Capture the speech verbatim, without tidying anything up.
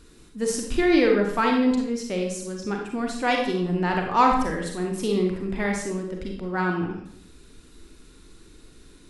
The superior refinement of his face was much more striking than that of Arthur's when seen in comparison with the people round them.